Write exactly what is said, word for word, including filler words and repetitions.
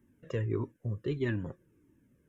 matériaux ont également